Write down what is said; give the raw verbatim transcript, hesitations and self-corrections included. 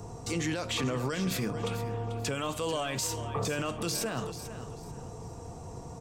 introduction of Renfield. Turn off the lights, turn up the sound.